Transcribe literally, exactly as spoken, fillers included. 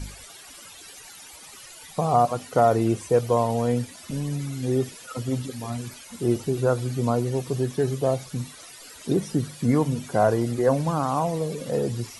Fala, cara, esse é bom, hein? Hum, esse eu já vi demais. Esse eu já vi demais, eu vou poder te ajudar sim. Esse filme, cara, ele é uma aula é, de